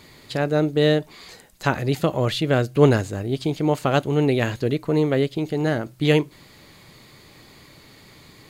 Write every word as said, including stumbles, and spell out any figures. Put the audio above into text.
کردن به تعریف آرشیو از دو نظر. یکی این که ما فقط اونو نگهداری کنیم و یکی این که نه بیایم